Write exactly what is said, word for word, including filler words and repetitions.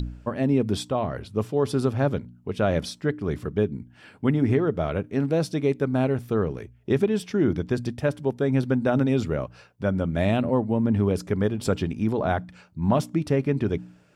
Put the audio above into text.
or any of the stars, the forces of heaven, which I have strictly forbidden. When you hear about it, investigate the matter thoroughly. If it is true that this detestable thing has been done in Israel, then the man or woman who has committed such an evil act must be taken to the